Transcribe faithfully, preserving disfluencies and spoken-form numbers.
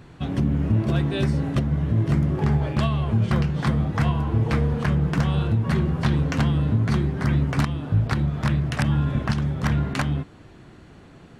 Like this. Long, short, short, long, short. One, two, three, one, two, three, one, two, three, one, two, three, one.